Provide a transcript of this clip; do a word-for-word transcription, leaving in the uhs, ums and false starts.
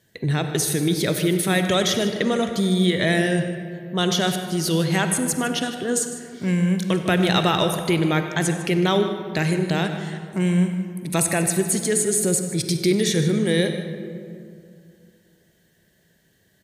habe, ist für mich auf jeden Fall Deutschland immer noch die äh, Mannschaft, die so Herzensmannschaft ist. Mhm. Und bei mir aber auch Dänemark, also genau dahinter. Mhm. Was ganz witzig ist, ist, dass ich die dänische Hymne